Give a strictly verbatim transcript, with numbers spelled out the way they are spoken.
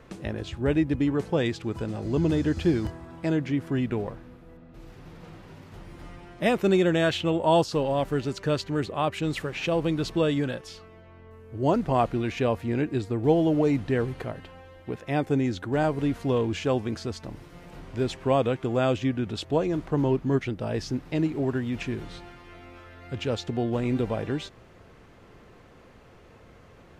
and it's ready to be replaced with an Eliminator two energy-free door. Anthony International also offers its customers options for shelving display units. One popular shelf unit is the roll-away dairy cart with Anthony's Gravity Flow shelving system. This product allows you to display and promote merchandise in any order you choose. Adjustable lane dividers,